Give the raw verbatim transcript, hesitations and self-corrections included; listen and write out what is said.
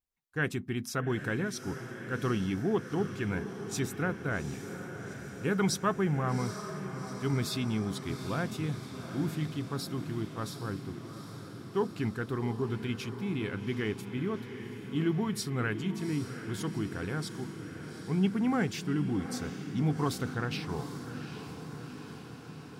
Катит перед собой коляску, которой его, Топкина, сестра Таня. Рядом с папой мама. Темно-синее узкое платье, туфельки постукивают по асфальту. Топкин, которому года три-четыре, отбегает вперед и любуется на родителей, высокую коляску. Он не понимает, что любуется, ему просто хорошо.